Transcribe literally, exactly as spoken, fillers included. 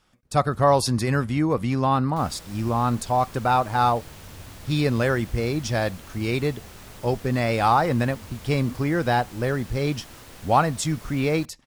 Tucker Carlson's interview of Elon Musk. Elon talked about how he and Larry Page had created OpenAI, and then it became clear that Larry Page wanted to create